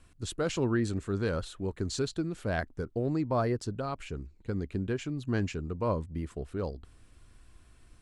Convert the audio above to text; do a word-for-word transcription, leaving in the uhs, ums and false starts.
The special reason for this will consist in the fact that only by its adoption can the conditions mentioned above be fulfilled.